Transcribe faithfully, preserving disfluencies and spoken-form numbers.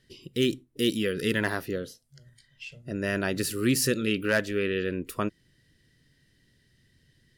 eight eight years, eight and a half years. Yeah, sure. And then I just recently graduated in twenty